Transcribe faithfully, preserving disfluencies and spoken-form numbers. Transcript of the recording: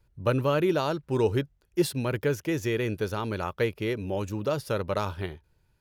بنواری لال پروہت اس مرکز کے زیر انتظام علاقے کے موجودہ سربراہ ہیں۔